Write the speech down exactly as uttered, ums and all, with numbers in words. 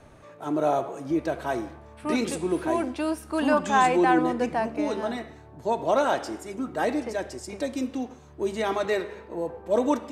আমরা ইয়েটা খাই, ড্রিঙ্কস গুলো খাই, ফ্রুট জুস গুলো খাই, তার মধ্যে থাকে মানে ভরা আছে, এগুলো ডাইরেক্ট যাচ্ছে। সেটা কিন্তু ওই যে আমাদের পরবর্তী